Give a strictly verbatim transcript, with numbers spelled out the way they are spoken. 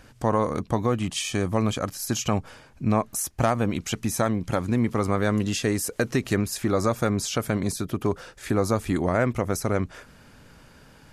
pogodzić wolność artystyczną no, z prawem i przepisami prawnymi. Porozmawiamy dzisiaj z etykiem, z filozofem, z szefem Instytutu Filozofii U A M, profesorem